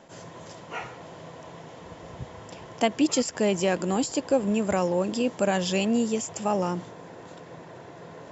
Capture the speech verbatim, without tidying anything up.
топическая диагностика в неврологии поражение ствола